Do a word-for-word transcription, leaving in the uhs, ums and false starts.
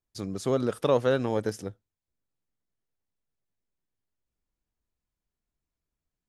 بس هو اللي اخترعه فعلا هو تسلا.